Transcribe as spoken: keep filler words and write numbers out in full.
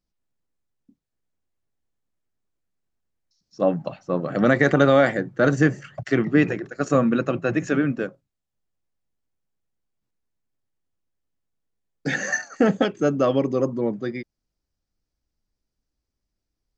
صبح صبح، يبقى انا كده تلاتة واحد تلاتة صفر. يخرب بيتك انت قسما بالله. طب انت هتكسب امتى؟ تصدق برضه رد منطقي.